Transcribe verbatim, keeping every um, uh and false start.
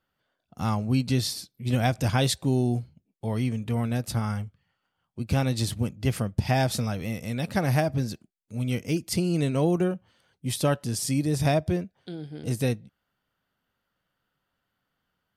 Um, we just, you know, after high school or even during that time, we kind of just went different paths in life. And, and that kind of happens when you're eighteen and older, you start to see this happen, mm-hmm. is that